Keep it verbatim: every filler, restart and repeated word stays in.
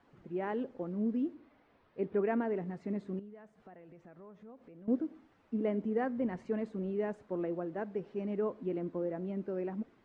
industrial, o NUDI, el Programa de las Naciones Unidas para el Desarrollo, PNUD, y la Entidad de Naciones Unidas por la Igualdad de Género y el Empoderamiento de las Mujeres.